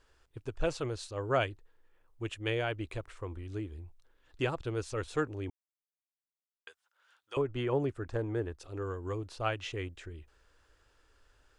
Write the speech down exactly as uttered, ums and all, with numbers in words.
If the pessimists are right, which may I be kept from believing, the optimists are certainly, though it be only for ten minutes under a roadside shade tree.